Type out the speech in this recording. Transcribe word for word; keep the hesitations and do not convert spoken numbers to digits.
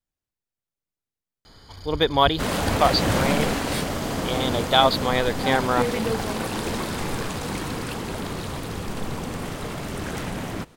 A little bit muddy, caught some rain, and I doused my other camera.